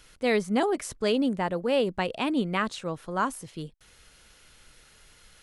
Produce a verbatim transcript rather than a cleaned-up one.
There is no explaining that away by any natural philosophy.